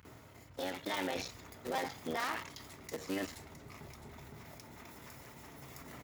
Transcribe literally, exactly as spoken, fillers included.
In Flemish, the word "nacht" is used